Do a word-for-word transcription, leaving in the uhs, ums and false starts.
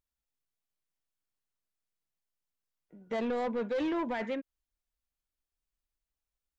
ده اللي هو بابيلو وبعدين